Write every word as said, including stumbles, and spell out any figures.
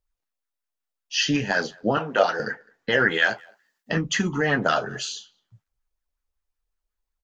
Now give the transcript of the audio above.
She has one daughter, Aria, and two granddaughters.